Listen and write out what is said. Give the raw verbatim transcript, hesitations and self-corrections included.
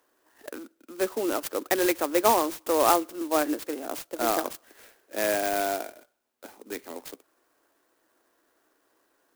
version av skum. Eller liksom veganskt och allt vad det nu ska göras. Det, ja. eh, det kan också